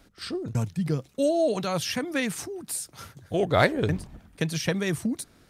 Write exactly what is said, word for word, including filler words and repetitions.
Schön. Ja, Digga. Oh, und da ist Shemway Foods. Oh, geil. Kennst, kennst du Shemway Foods?